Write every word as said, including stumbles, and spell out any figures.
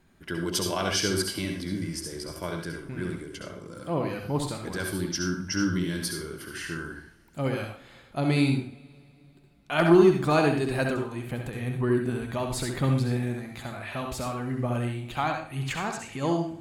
which a lot of shows can't do these days. I thought it did a really good job of that. Oh, yeah, most definitely. It definitely drew, drew me into it for sure. Oh, yeah. I mean, I'm really glad it did have the relief at the end where the Goblin Slayer comes in and kind of helps out everybody. He tries to heal